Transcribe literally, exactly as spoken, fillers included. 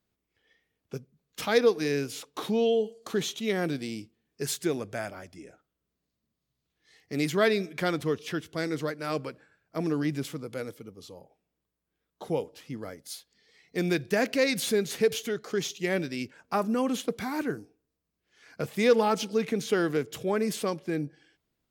The title is Cool Christianity is Still a Bad Idea. And he's writing kind of towards church planners right now, but I'm going to read this for the benefit of us all. Quote, he writes, in the decades since hipster Christianity, I've noticed a pattern. A theologically conservative twenty-something